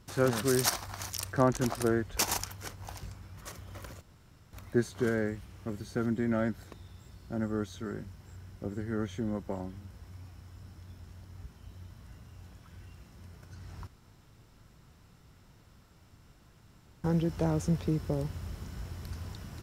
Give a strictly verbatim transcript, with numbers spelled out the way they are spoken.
As we contemplate this day of the seventy-ninth anniversary of the Hiroshima bomb, one hundred thousand people